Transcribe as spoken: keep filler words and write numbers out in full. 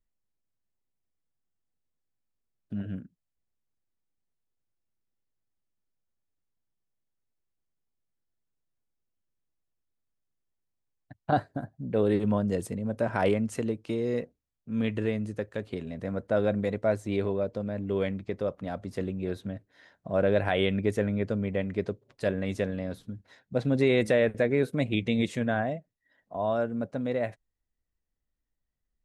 हम्म। Doraemon जैसे नहीं, मतलब हाई एंड से लेके मिड रेंज तक का खेलने थे। मतलब अगर मेरे पास ये होगा तो मैं लो एंड के तो अपने आप ही चलेंगे उसमें, और अगर हाई एंड के चलेंगे तो मिड एंड के तो चलने ही चलने हैं उसमें। बस मुझे ये चाहिए था कि उसमें हीटिंग इश्यू ना आए, और मतलब मेरे